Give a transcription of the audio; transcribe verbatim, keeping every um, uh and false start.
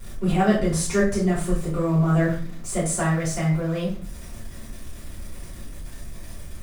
We haven't been strict enough with the girl, Mother, said Cyrus angrily.